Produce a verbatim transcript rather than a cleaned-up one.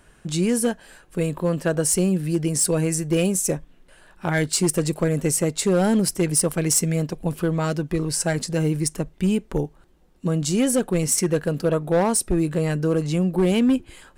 Disa foi encontrada sem vida em sua residência. A artista de quarenta e sete anos teve seu falecimento confirmado pelo site da revista People. Mandisa, conhecida cantora gospel e ganhadora de um Grammy,